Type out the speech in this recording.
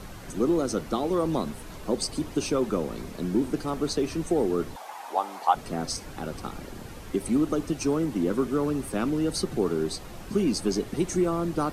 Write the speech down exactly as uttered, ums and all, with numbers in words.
As little as a dollar a month helps keep the show going and move the conversation forward, one podcast at a time. If you would like to join the ever-growing family of supporters, please visit patreon dot